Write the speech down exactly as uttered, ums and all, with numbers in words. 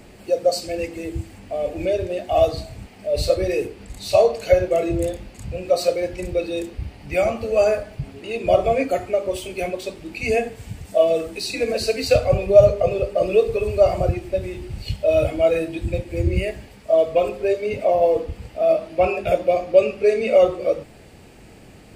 या दस महीने की उम्र में आज सवेरे साउथ खैरबाड़ी में उनका सवेरे तीन बजे देहांत हुआ है। ये मर्मान्वित घटना को सुन के हम लोग सब दुखी है और इसीलिए मैं सभी से अनुरोध अनुरोध करूंगा, हमारे जितने भी आ, हमारे जितने प्रेमी हैं, वन प्रेमी और वन वन प्रेमी और